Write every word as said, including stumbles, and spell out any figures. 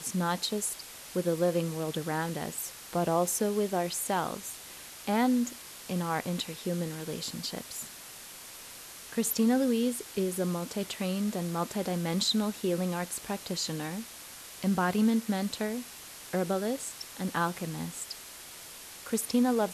not just with the living world around us, but also with ourselves and in our interhuman relationships. Christina Louise is a multi-trained and multidimensional healing arts practitioner, embodiment mentor, herbalist, and alchemist. Christina loves